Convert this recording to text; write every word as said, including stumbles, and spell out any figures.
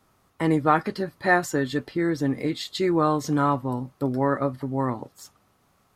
An evocative passage appears in H G Wells' novel "The War of the Worlds".